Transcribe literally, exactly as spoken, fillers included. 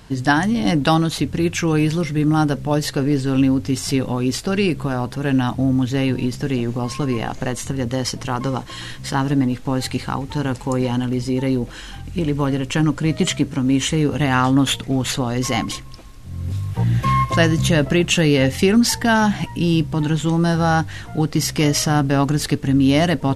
Izdanje donosi priču o izložbi Mlada Poljska vizualni utisci o istoriji koja je otvorena u Muzeju istorije Jugoslavije, a predstavlja deset radova savremenih poljskih autora koji analiziraju ili bolje rečeno kritički promišljaju realnost u svojoj zemlji. Sledeća priča je filmska i podrazumeva utiske sa beogradske premijere